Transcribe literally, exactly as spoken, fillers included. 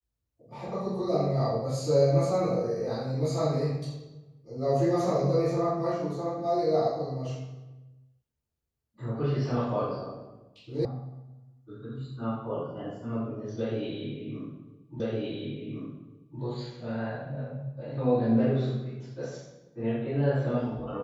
باحب آكل كل أنواعه، بس مثلًا يعني مثلًا إيه، لو في مثلًا قدّامي سمك مشوي وسمك مقلي، لأ آكل المشوي. أنا ما باكلش السمك خالص بقى. ليه؟ ما باحبش السمك خالص، يعني السمك بالنسبة لي بالنسبة لي بُص، آآ هو جمبري وصبيط بس، غير كده سمك مجرّبش.